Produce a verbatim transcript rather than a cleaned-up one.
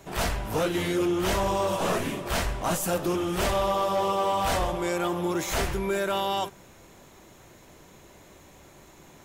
वलीउल्लाह असदुल्लाह मेरा मुर्शिद मेरा